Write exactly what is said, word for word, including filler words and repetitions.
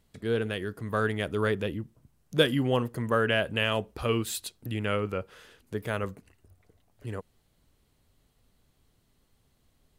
good and that you're converting at the rate that you that you want to convert at now post, you know, the the kind of, you know,